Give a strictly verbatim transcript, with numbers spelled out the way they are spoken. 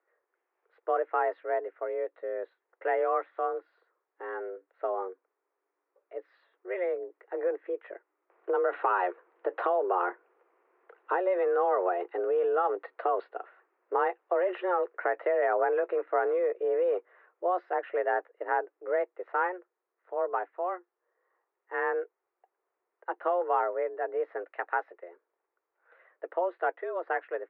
Spotify is ready for you to play your songs and so on. It's really a good feature. Number five, the tow bar. I live in Norway and we love to tow stuff. My original criteria when looking for a new E V was actually that it had great design, four by four, and a tow bar with a decent capacity. The Polestar two was actually the